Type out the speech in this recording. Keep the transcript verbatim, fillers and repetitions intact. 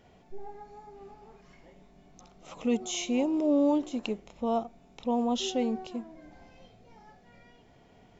включи мультики про машинки